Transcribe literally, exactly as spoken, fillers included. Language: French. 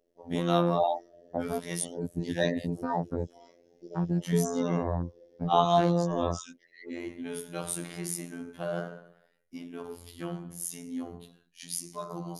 Mais là-bas, le réseau direct exemple, tu sais, ah, ils ont leur secret, le- leur secret c'est le pain et leur viande saignante. Je sais pas comment